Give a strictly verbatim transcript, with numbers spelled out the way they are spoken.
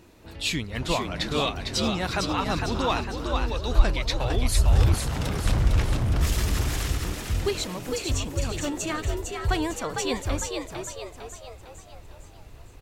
去年撞了车，今年还麻烦不断，我都快给愁死了。为什么不去请教专家？欢迎走进 S。